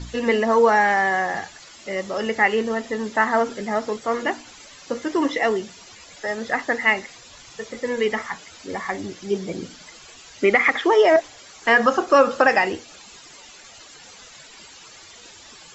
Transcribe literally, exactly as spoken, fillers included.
الفيلم اللي هو بقولك عليه اللي هو الفيلم بتاع هوا الهوا سلطان ده، قصته مش قوي مش احسن حاجه، بس الفيلم بيضحك بيضحك جدا يعني. بيضحك شويه، انا اتبسطت وانا بتفرج عليه.